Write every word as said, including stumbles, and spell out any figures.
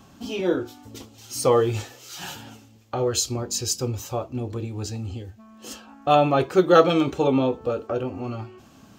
Here. Sorry. Our smart system thought nobody was in here. Um, I could grab him and pull him out, but I don't want to